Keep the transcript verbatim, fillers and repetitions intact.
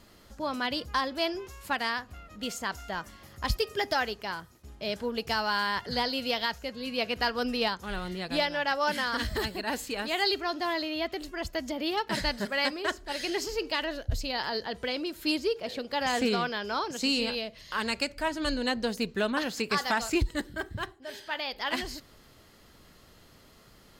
Poemari El vent farà dissabte. Estic platòrica. Eh, publicava la Lídia Gázquez. Lídia, què tal? Bon dia. Hola, bon dia, Carla. I enhorabona. Gràcies. I ara li preguntava a la Lídia, ja tens prestatgeria per tants premis? Perquè no sé si encara, o sigui, el, el premi físic, això encara sí. es dona, no? no sí, sé si... en aquest cas m'han donat dos diplomes, o sigui que ah, és fàcil. Doncs paret, ara no sé...